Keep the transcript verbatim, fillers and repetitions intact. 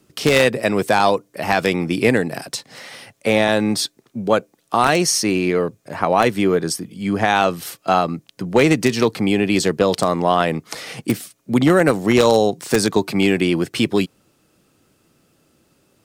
kid and without having the internet. And what I see, or how I view it, is that you have um, the way that digital communities are built online. If when you're in a real physical community with people